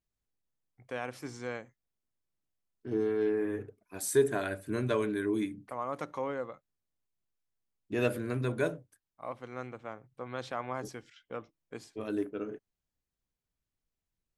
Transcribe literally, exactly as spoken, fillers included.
انت عرفت ازاي؟ أه حسيتها فنلندا والنرويج. انت معلوماتك قوية بقى. يا ده فنلندا بجد. اه فنلندا فعلا. طب ماشي يا عم، واحد صفر، يلا اسأل. سؤال عليك يا ريس.